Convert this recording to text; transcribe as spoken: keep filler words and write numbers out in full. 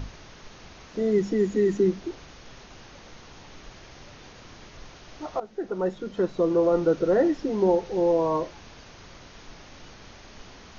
Sì, sì, sì, sì. Ma aspetta, ma è successo al novantatreesimo o a...